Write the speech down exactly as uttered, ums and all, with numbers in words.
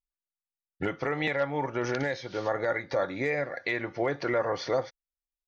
Le premier amour de jeunesse de Margarita Lier est le poète Iaroslav